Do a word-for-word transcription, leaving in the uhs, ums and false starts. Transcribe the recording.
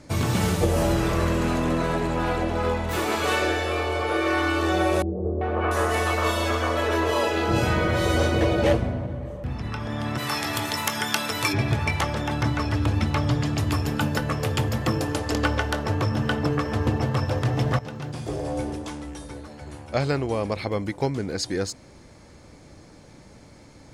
أهلا ومرحبا بكم من إس بي إس.